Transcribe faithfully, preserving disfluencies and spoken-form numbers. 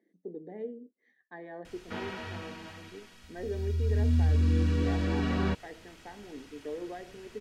tudo bem? Aí ela fica muito, mas é muito engraçado, né? E ela faz pensar muito. Então eu gosto muito